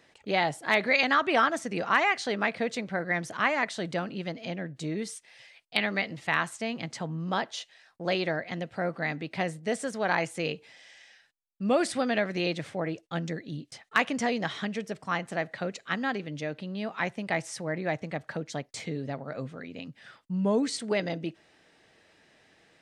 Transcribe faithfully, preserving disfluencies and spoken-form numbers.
Yes, I agree. And I'll be honest with you. I actually, my coaching programs, I actually don't even introduce intermittent fasting until much later in the program, because this is what I see. Most women over the age of forty undereat. I can tell you in the hundreds of clients that I've coached, I'm not even joking you. I think I swear to you, I think I've coached like two that were overeating. Most women, because